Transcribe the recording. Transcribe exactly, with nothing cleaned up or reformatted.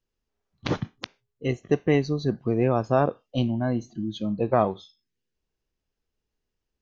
Este peso se puede basar en una distribución de Gauss.